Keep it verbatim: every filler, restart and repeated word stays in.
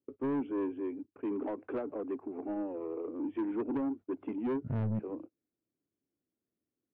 peu, j'ai, j'ai pris une grande claque en découvrant euh, Jules Jourdan de Tilieu. Ah, oui.